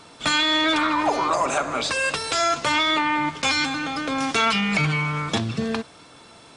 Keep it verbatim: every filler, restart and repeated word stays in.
Oh, Lord have mercy.